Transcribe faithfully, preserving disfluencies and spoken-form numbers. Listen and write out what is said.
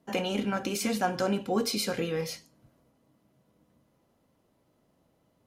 tenir notícies d'Antoni Puig i Sorribes.